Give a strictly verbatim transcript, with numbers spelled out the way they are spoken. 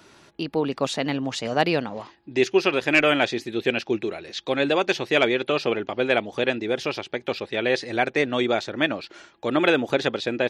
y públicos en el Museo. Darío Novo. Discursos de género en las instituciones culturales. Con el debate social abierto sobre el papel de la mujer en diversos aspectos sociales, el arte no iba a ser menos. Con Nombre de Mujer se presenta